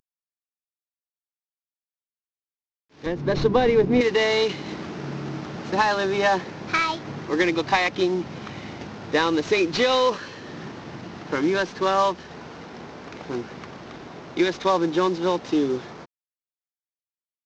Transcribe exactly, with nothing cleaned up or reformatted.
Got a special buddy with me today. Say hi, Olivia. Hi. We're gonna go kayaking down the Saint Jill from U S twelve, from U S twelve in Jonesville to